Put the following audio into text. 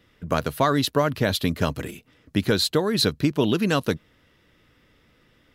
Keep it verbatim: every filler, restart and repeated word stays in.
By the Far East Broadcasting Company, because stories of people living out the